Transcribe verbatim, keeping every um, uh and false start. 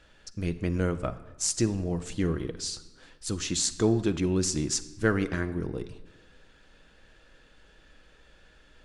made Minerva still more furious, so she scolded Ulysses very angrily.